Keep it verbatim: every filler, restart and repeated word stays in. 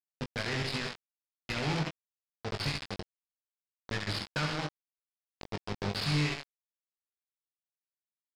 carencia y aún por sí necesitamos que conocía